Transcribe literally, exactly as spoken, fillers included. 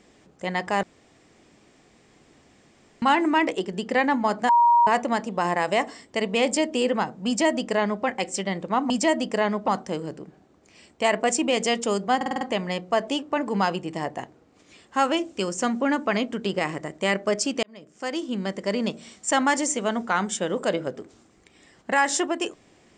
તેના કારણે માંડ માંડ એક દીકરાના મોતના ઘાતમાંથી બહાર આવ્યા ત્યારે બે હજાર તેરમાં બીજા દીકરાનું પણ એક્સિડન્ટમાં બીજા દીકરાનું મોત થયું હતું. ત્યાર પછી બે હજાર ચૌદમાં તેમણે પતિ પણ ગુમાવી દીધા હતા. હવે તેઓ સંપૂર્ણપણે તૂટી ગયા હતા. ત્યાર પછી તેમણે ફરી હિંમત કરીને સમાજ સેવાનું કામ શરૂ કર્યું હતું. રાષ્ટ્રપતિ